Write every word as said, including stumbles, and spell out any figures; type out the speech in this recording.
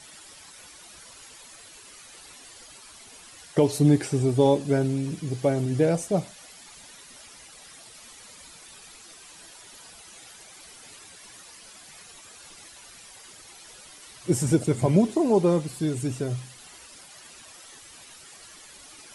Glaubst du, nächste Saison werden, wird Bayern wieder Erster? Ist es jetzt eine Vermutung oder bist du dir sicher?